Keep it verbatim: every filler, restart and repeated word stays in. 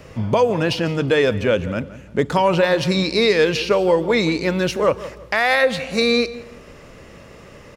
boldness in the day of judgment, because as He is, so are we in this world. As He